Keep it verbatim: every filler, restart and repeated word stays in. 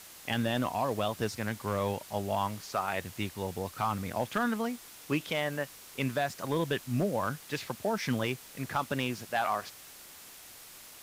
and then our wealth is going to grow alongside the global economy. Alternatively, we can invest a little bit more disproportionately in companies that are